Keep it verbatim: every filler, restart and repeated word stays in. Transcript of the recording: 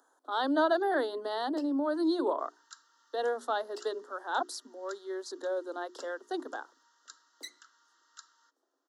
I'm not a marrying man any more than you are. Better if I had been, perhaps, more years ago than I care to think about.